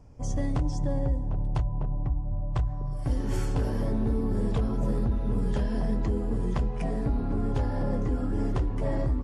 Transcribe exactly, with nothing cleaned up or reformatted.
Instead, if I knew it all, then would I do it again? Would I do it again?